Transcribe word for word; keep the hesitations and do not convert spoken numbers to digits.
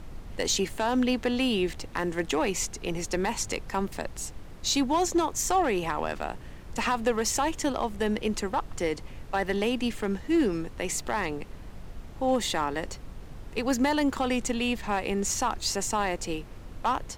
that she firmly believed and rejoiced in his domestic comforts. She was not sorry, however, to have the recital of them interrupted by the lady from whom they sprang. Poor Charlotte! It was melancholy to leave her in such society, but